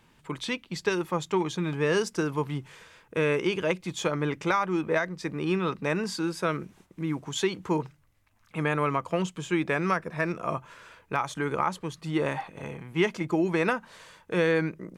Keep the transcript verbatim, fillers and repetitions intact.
politik, i stedet for at stå i sådan et vadested, hvor vi øh, ikke rigtig tør melde klart ud, hverken til den ene eller den anden side, som vi jo kunne se på Emmanuel Macrons besøg i Danmark, at han og Lars Løkke Rasmussen, de er øh, virkelig gode venner. Øh,